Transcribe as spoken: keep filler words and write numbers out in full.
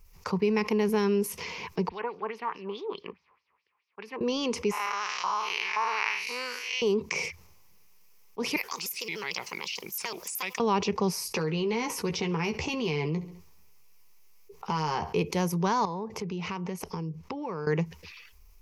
coping mechanisms. Like, what, what does that mean? What does it mean to be think? Well, here, I'll just give you my definition. So psychological sturdiness, which in my opinion, uh, it does well to be have this on board